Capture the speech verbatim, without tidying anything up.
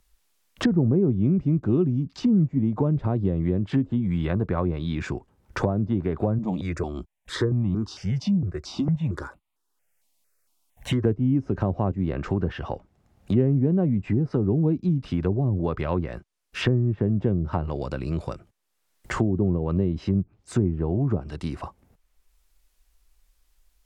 这种没有荧屏隔离、近距离观察演员肢体语言的表演艺术，传递给观众一种身临其境的亲近感。记得第一次看话剧演出的时候，演员那与角色融为一体的忘我表演，深深震撼了我的灵魂，触动了我内心最柔软的地方。